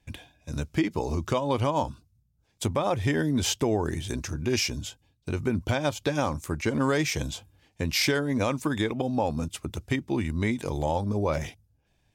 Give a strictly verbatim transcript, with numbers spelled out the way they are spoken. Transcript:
and the people who call it home. It's about hearing the stories and traditions that have been passed down for generations and sharing unforgettable moments with the people you meet along the way.